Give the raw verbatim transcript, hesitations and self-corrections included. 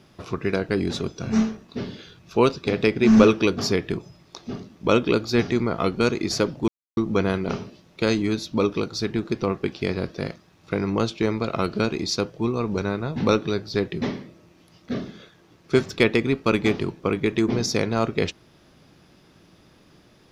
फोर्टिडा का यूज़ होता है। Fourth category bulk laxative. Bulk laxative में अगर इसबगोल बनाना का यूज़ बल्क लग्जेटिव के तौर पे किया जाता है। फ्रेंड मस्ट रिमेंबर, अगर इसबगोल और बनाना bulk laxative. Fifth category purgative. Purgative में सेना और कैस्टर